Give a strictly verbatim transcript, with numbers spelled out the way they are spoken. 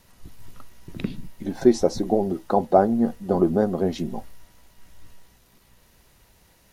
Il fait sa seconde campagne dans le même régiment.